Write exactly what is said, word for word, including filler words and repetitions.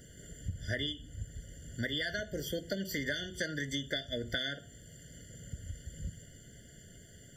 हरि मर्यादा पुरुषोत्तम श्री रामचंद्र जी का अवतार